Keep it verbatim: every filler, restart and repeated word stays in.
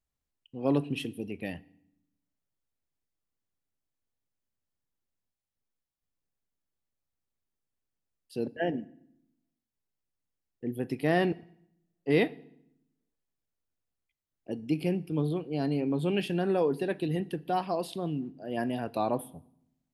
غلط، مش الفاتيكان. صدقني. الفاتيكان. ايه؟ اديك انت، ما اظن يعني ما اظنش ان انا لو قلت لك الهنت بتاعها اصلا يعني هتعرفها.